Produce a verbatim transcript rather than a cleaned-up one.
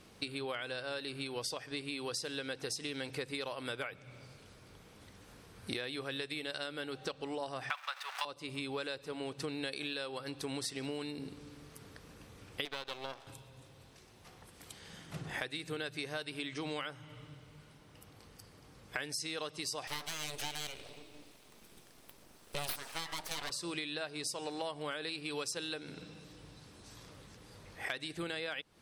وعلى آله وصحبه وسلم تسليما كثيرا. أما بعد، يا أيها الذين آمنوا اتقوا الله حق تقاته ولا تموتن إلا وأنتم مسلمون. عباد الله، حديثنا في هذه الجمعة عن سيرة صحابي جليل من صحابة رسول الله صلى الله عليه وسلم. حديثنا يا